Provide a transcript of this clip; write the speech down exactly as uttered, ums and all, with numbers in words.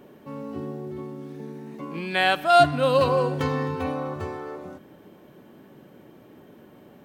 never know.